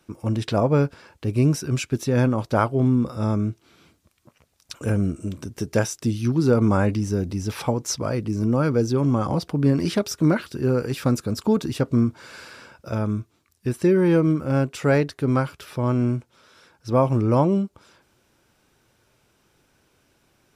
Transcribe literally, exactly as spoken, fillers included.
Und ich glaube, da ging es im Speziellen auch darum, ähm, ähm, dass die User mal diese, diese V zwei, diese neue Version mal ausprobieren. Ich habe es gemacht, ich fand es ganz gut. Ich habe einen ähm, Ethereum-Trade äh, gemacht von, es war auch ein Long,